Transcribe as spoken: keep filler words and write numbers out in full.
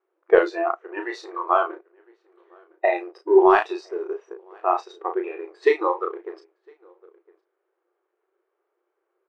goes out from every single moment, and light is the, the, the fastest propagating signal that we can